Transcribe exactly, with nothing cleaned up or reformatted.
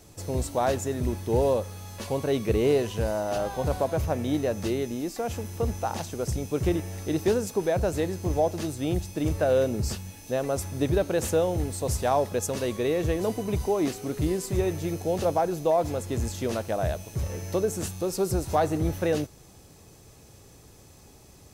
com os quais ele lutou contra a igreja, contra a própria família dele. E isso eu acho fantástico, assim, porque ele, ele fez as descobertas dele por volta dos vinte, trinta anos, né? Mas devido à pressão social, pressão da igreja, ele não publicou isso, porque isso ia de encontro a vários dogmas que existiam naquela época. Todas essas, todas as coisas quais ele enfrentou